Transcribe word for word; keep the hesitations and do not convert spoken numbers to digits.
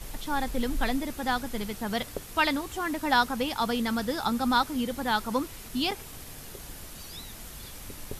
கலாச்சாரத்திலும் கலந்திருப்பதாக தெரிவித்த அவர் பல நூற்றாண்டுகளாகவே அவை நமது அங்கமாக இருப்பதாகவும் இயற்கை